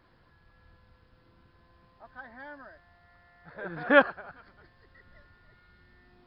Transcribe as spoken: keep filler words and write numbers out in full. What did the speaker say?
Okay, hammer it.